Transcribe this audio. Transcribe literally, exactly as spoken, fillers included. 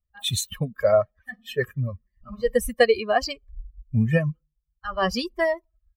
čistunka, všechno. A můžete si tady i vařit? Můžem. A vaříte?